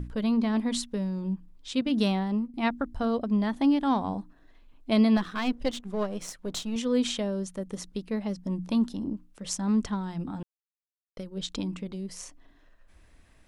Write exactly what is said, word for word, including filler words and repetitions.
Putting down her spoon, she began, apropos of nothing at all, and in the high-pitched voice which usually shows that the speaker has been thinking for some time on they wish to introduce.